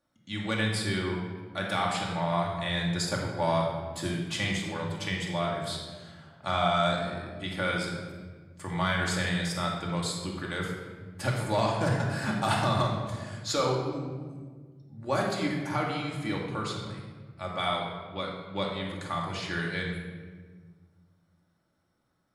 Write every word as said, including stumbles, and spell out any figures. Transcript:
you went into adoption law and this type of law to change the world, to change lives, uh, because from my understanding, it's not the most lucrative type of law. um, so what do you, how do you feel personally about what, what you've accomplished here in